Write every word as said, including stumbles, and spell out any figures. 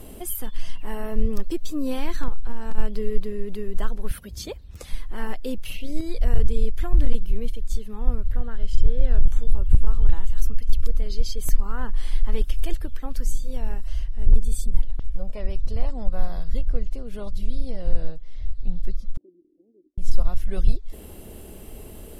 Euh, pépinière euh, de, de, de, d'arbres fruitiers euh, et puis euh, des plants de légumes, effectivement, euh, plants maraîchers euh, pour euh, pouvoir voilà, faire son petit potager chez soi avec quelques plantes aussi euh, euh, médicinales. Donc avec Claire, on va récolter aujourd'hui euh, une petite qui sera fleurie.